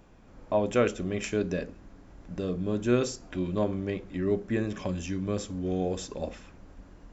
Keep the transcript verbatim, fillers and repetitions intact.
our job is to make sure that the mergers do not make European consumers worse off